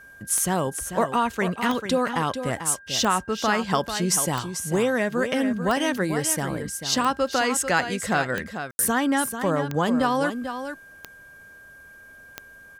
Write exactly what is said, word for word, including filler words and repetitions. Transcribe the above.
soap, soap or offering, or offering outdoor, outdoor outfits. outfits. Shopify, Shopify helps you helps sell. You sell. Wherever, Wherever and whatever, whatever you're, selling. you're selling. Shopify's, Shopify's got you covered. Got you covered. Sign up Sign for a one dollar